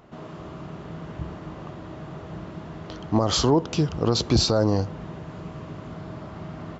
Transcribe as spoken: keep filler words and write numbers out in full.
маршрутки расписание